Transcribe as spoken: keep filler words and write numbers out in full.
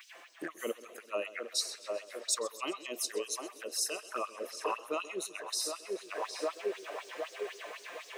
So our final answer is a set of thought values x.